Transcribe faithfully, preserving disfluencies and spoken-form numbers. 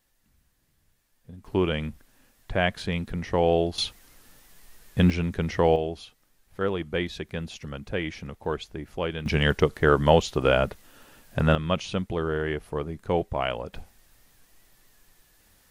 including taxiing controls, engine controls, fairly basic instrumentation. Of course, the flight engineer took care of most of that, and then a much simpler area for the co-pilot.